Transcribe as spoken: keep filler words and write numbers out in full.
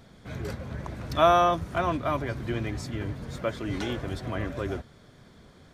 Uh, I don't. I don't think I have to do anything, you know, special, unique. I just come out here and play good.